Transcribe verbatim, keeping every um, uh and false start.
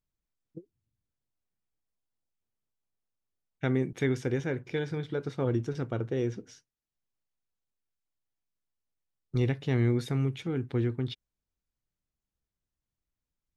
También, ¿te gustaría saber cuáles son mis platos favoritos aparte de esos? Mira que a mí me gusta mucho el pollo con chicken.